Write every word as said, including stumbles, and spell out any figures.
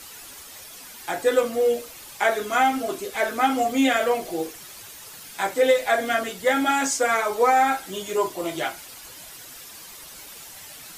atelo mu alimamu ti alimamu mi alonko atele alimami jama sawa ni Europe kono jam